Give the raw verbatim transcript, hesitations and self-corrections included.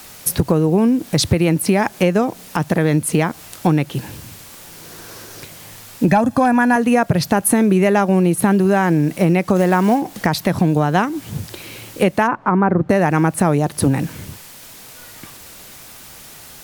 eztuko dugun esperientzia edo atrebentzia honekin. Gaurko emanaldia prestatzen bidelagun izan dudan Eneko Delamo Kastejongoa da, eta hamar urte daramatza Oiartzunen.